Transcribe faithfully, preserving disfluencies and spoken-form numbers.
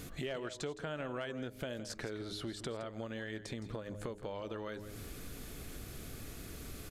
Yeah, we're still kind of riding the fence because we still have one area team playing football. Otherwise,